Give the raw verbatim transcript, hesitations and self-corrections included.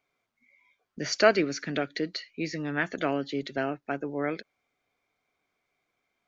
The study was conducted using a methodology developed by the World